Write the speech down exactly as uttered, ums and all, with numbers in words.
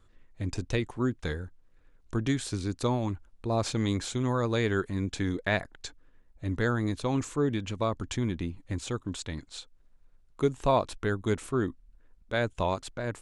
and to take root there, produces its own, blossoming sooner or later into act, and bearing its own fruitage of opportunity and circumstance. Good thoughts bear good fruit, bad thoughts bad